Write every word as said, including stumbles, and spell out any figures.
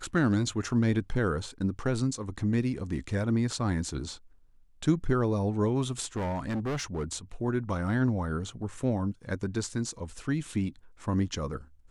Experiments which were made at Paris in the presence of a committee of the Academy of Sciences. Two parallel rows of straw and brushwood supported by iron wires were formed at the distance of three feet from each other.